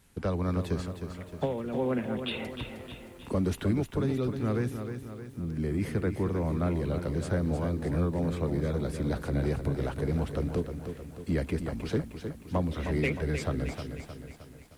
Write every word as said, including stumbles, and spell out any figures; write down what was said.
¿Qué tal? Buenas noches. Hola, muy buenas noches. Cuando estuvimos por ahí la última vez, le dije, recuerdo a Onali, a la alcaldesa de Mogán, que no nos vamos a olvidar de las Islas Canarias porque las queremos tanto, y aquí estamos, ¿eh? Vamos a seguir interesándonos.